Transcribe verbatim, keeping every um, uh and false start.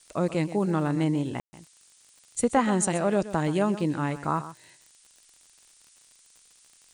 oikein kunnolla nenilleen. Sitä hän sai odottaa jonkin aikaa,